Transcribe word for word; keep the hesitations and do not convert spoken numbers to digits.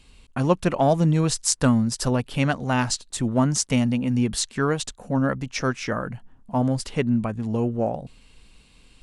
I looked at all the newest stones till I came at last to one standing in the obscurest corner of the churchyard, almost hidden by the low wall.